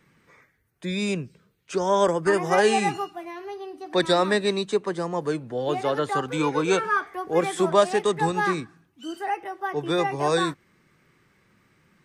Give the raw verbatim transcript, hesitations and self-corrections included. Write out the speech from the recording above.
तीन चार। अबे भाई पजामे के नीचे पजामा भाई, बहुत ज्यादा सर्दी हो गई है और सुबह से तो धुंध थी। अबे भाई